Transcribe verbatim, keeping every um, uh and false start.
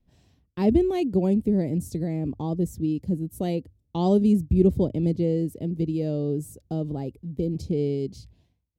I've been like going through her Instagram all this week because it's like all of these beautiful images and videos of like vintage